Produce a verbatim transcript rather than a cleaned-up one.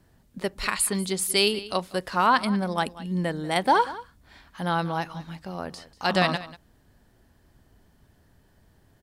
the passenger seat of the car in the like in the leather, and I'm like, oh my God, I don't know.